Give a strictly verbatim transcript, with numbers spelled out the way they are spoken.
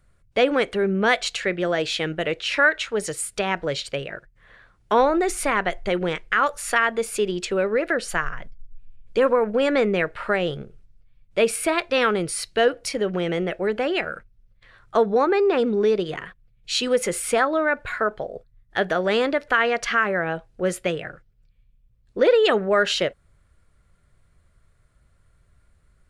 They went through much tribulation, but a church was established there. On the Sabbath, they went outside the city to a riverside. There were women there praying. They sat down and spoke to the women that were there. A woman named Lydia, she was a seller of purple of the land of Thyatira, was there. Lydia worshiped